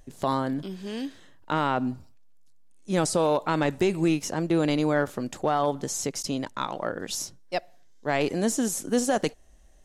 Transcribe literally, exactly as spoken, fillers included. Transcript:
fun. Mm-hmm. Um, you know, so on my big weeks, I'm doing anywhere from twelve to sixteen hours. Yep. Right. And this is, this is at the